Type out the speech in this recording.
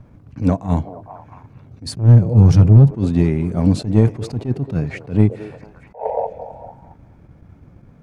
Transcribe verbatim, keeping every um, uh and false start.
No a my jsme o řadu let později a ono se děje v podstatě to též. Tady